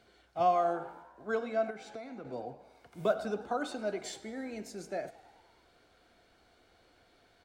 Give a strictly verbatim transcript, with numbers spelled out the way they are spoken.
are really understandable. But to the person that experiences that